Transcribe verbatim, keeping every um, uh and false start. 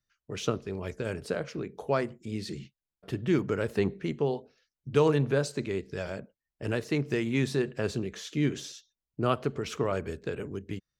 or something like that. It's actually quite easy to do, but I think people don't investigate that. And I think they use it as an excuse not to prescribe it, that it would be